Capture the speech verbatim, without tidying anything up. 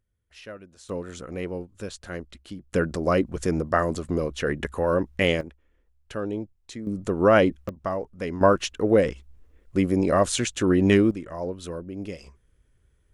shouted the soldiers, unable this time to keep their delight within the bounds of military decorum, and, turning to the right about, they marched away, leaving the officers to renew the all-absorbing game.